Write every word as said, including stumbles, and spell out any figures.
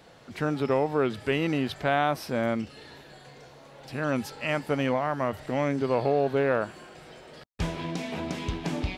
Turns it over as Bainey's pass, and Terrence Anthony Larmuth going to the hole there.